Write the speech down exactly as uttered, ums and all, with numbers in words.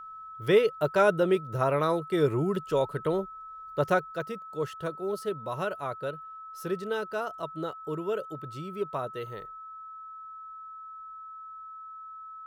वे अकादमिक धारणाओं के रूढ़ चौखटों, तथा कथित कोष्ठकों से बाहर आकर, सृजना का अपना उर्वर उपजीव्य पाते हैं